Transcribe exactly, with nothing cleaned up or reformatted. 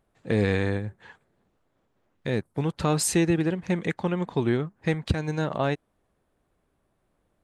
Ee, evet, bunu tavsiye edebilirim. Hem ekonomik oluyor hem kendine ait